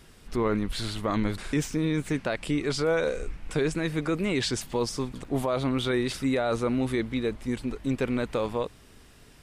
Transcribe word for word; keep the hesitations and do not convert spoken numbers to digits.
aktualnie przeżywamy, jest mniej więcej taki, że to jest najwygodniejszy sposób. Uważam, że jeśli ja zamówię bilet internetowo,